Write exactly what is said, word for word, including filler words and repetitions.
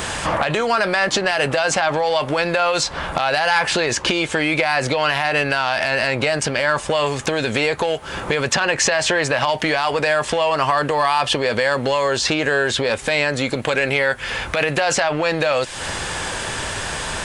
I do want to mention that it does have roll-up windows. Uh, that actually is key for you guys going ahead and, uh, and, and getting some airflow through the vehicle. We have a ton of accessories that help you out with airflow and a hard door option. We have air blowers, heaters, we have fans you can put in here, but it does have windows.